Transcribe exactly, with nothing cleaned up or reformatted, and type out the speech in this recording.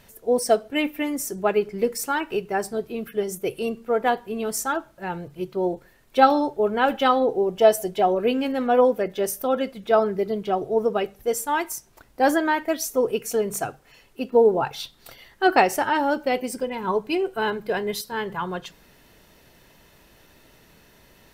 Also preference, what it looks like, it does not influence the end product in your soap. Um, it will gel or no gel, or just a gel ring in the middle that just started to gel and didn't gel all the way to the sides. Doesn't matter, still excellent soap. It will wash. Okay, so I hope that is going to help you um, to understand how much